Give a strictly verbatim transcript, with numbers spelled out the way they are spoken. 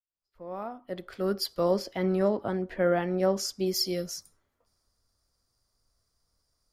four it includes both annual and perennial species.